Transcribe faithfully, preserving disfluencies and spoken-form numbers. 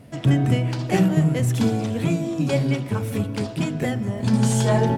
Est-ce qu'il riait les graphiques qui étaient initiales?